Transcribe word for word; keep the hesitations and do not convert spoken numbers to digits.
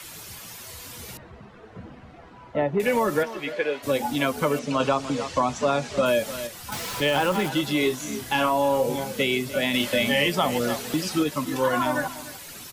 Yeah, if he'd been more aggressive, he could have, like, you know, covered some ledge off with Front Slash, but yeah. I don't think G G is at all phased by anything. Yeah, he's not worried. He's just really comfortable right now.